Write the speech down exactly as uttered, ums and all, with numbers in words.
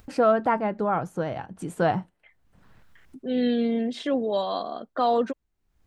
那时候大概多少岁啊？几岁？嗯，是我高中。